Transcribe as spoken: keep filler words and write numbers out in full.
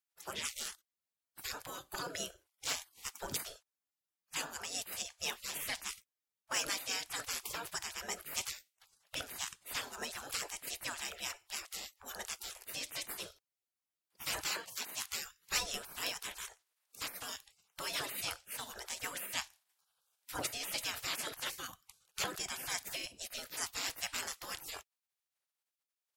我认为传播光明公平，让我们一起免费示范，为那些正在漂浮的人们祈祷，并且向我们勇敢的急救人员表示我们的感激之情。刚刚他写道欢迎所有的人，他说多样性是我们的优势。冲击事件发生之后，当地的社区已经自发举办了多次